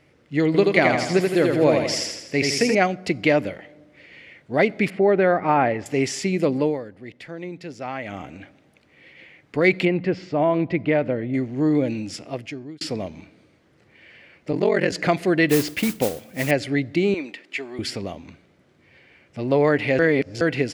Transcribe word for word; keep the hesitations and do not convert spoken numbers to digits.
Your lookouts lift their voice. They sing out together. Right before their eyes, they see the Lord returning to Zion. Break into song together, you ruins of Jerusalem. The Lord has comforted his people and has redeemed Jerusalem. The Lord has heard his